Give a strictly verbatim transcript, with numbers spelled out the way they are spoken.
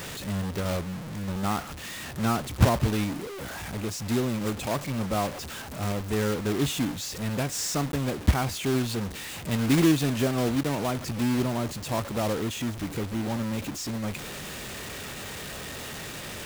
and um, you know, not not properly, I guess, dealing or talking about uh, their their issues. And that's something that pastors and, and leaders in general, we don't like to do. We don't like to talk about our issues because we want to make it seem like